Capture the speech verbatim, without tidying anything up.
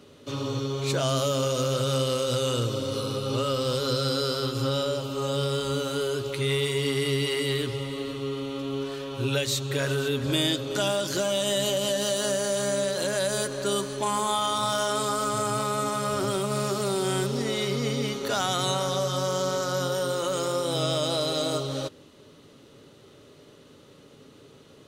लश्कर में क़हत पानी का